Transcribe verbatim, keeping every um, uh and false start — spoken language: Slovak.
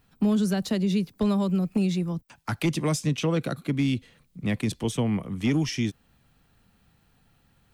môžu začať žiť plnohodnotný život. A keď vlastne človek ako keby nejakým spôsobom vyruší